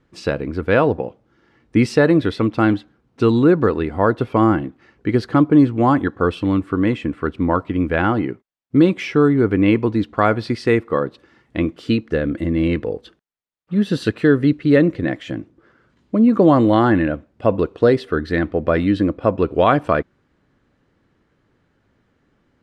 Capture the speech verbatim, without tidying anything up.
settings available. These settings are sometimes deliberately hard to find because companies want your personal information for its marketing value. Make sure you have enabled these privacy safeguards and keep them enabled. Use a secure V P N connection. When you go online in a public place, for example, by using a public Wi-Fi,